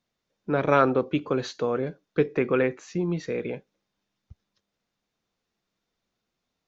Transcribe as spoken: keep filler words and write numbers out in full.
Narrando piccole storie, pettegolezzi, miserie.